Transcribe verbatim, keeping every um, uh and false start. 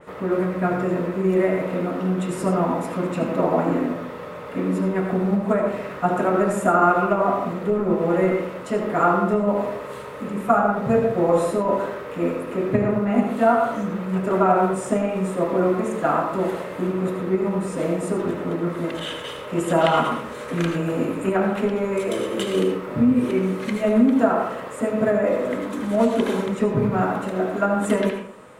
Quello che mi capita di dire è che non, non ci sono scorciatoie, che bisogna comunque attraversarlo, il dolore, cercando di fare un percorso che, che permetta di trovare un senso a quello che è stato e di costruire un senso per quello che, che sarà. E, e anche e qui e mi aiuta sempre molto, come dicevo prima, cioè l'anzianità.